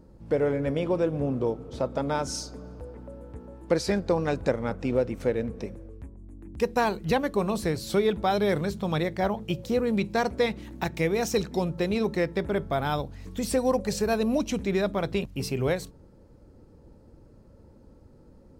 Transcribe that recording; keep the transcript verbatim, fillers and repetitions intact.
Pero el enemigo del mundo, Satanás, presenta una alternativa diferente. ¿Qué tal? Ya me conoces, soy el padre Ernesto María Caro y quiero invitarte a que veas el contenido que te he preparado. Estoy seguro que será de mucha utilidad para ti y si lo es,